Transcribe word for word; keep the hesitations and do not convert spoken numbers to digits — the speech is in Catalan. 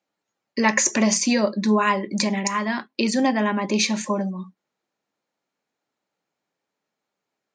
L'expressió dual generada és una de la mateixa forma.